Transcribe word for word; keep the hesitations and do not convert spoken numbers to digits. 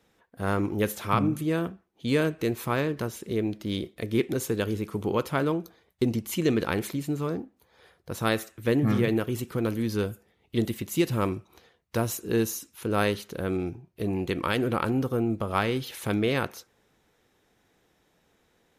Ähm, jetzt haben mhm. wir hier den Fall, dass eben die Ergebnisse der Risikobeurteilung in die Ziele mit einfließen sollen. Das heißt, wenn mhm. wir in der Risikoanalyse identifiziert haben, dass es vielleicht ähm, in dem einen oder anderen Bereich vermehrt